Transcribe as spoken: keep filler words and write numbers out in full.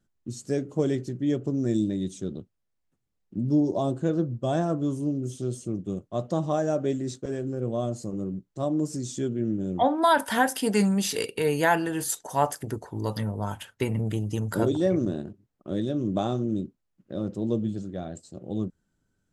işte kolektif bir yapının eline geçiyordu. Bu Ankara'da bayağı bir uzun bir süre sürdü. Hatta hala belli işgalleri var sanırım. Tam nasıl işliyor bilmiyorum. Onlar terk edilmiş e, e, yerleri squat gibi kullanıyorlar benim bildiğim Öyle kadarıyla. mi? Öyle mi? Ben mi? Evet olabilir gerçi. Olabilir.